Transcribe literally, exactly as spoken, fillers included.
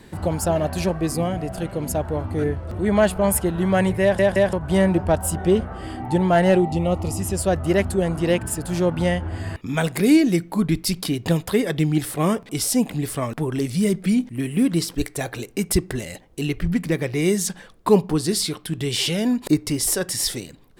Comme ça, on a toujours besoin des trucs comme ça pour que... Oui, moi je pense que l'humanitaire est bien de participer d'une manière ou d'une autre, si ce soit direct ou indirect, c'est toujours bien. Malgré les coûts de tickets d'entrée à deux mille francs et cinq mille francs pour les V I P, le lieu des spectacles était plein et le public d'Agadez, composé surtout de jeunes, était satisfait.